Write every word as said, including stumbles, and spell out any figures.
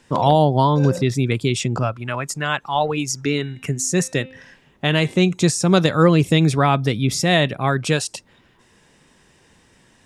all along with Disney Vacation Club. You know, it's not always been consistent. And I think just some of the early things, Rob, that you said are just